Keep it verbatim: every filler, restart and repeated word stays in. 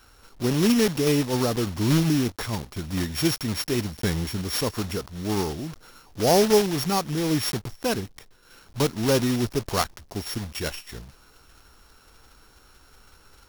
When Lena gave a rather gloomy account of the existing state of things in the suffragette world, Waldo was not merely sympathetic, but ready with the practical suggestion.